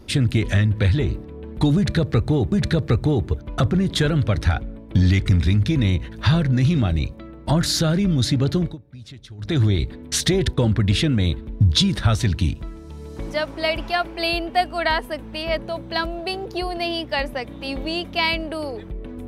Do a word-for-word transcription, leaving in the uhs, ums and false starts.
के ऐन पहले कोविड का प्रकोप कोविड का प्रकोप अपने चरम पर था, लेकिन रिंकी ने हार नहीं मानी और सारी मुसीबतों को पीछे छोड़ते हुए स्टेट कंपटीशन में जीत हासिल की। जब लड़कियां प्लेन तक उड़ा सकती है तो प्लम्बिंग क्यों नहीं कर सकती? We can do.